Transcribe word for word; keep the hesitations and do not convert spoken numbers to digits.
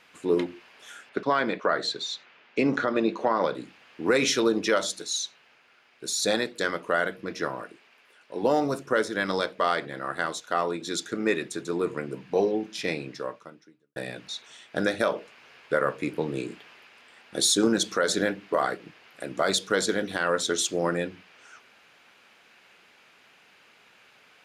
flu, the climate crisis, income inequality, racial injustice. The Senate Democratic majority, along with President-elect Biden and our House colleagues, is committed to delivering the bold change our country demands and the help that our people need. As soon as President Biden and Vice President Harris are sworn in,